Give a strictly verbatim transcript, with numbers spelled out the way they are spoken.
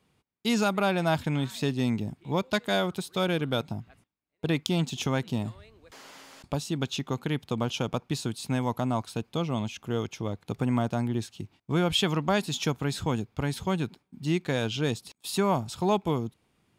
И забрали нахрен у них все деньги. Вот такая вот история, ребята. Прикиньте, чуваки. Спасибо Чико Крипто большое. Подписывайтесь на его канал, кстати, тоже он очень клевый чувак, кто понимает английский. Вы вообще врубаетесь, что происходит? Происходит дикая жесть. Все, схлопывают